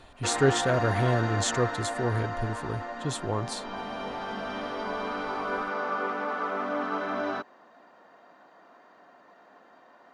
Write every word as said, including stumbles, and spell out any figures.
She stretched out her hand and stroked his forehead pitifully, just once.